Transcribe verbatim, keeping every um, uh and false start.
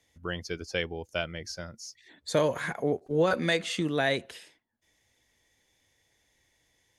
bring to the table, if that makes sense. So how, what makes you like